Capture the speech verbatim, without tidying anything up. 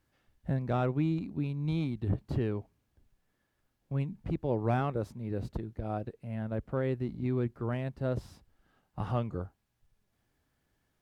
And God, we, we need to. We, people around us need us to, God. And I pray that you would grant us a hunger.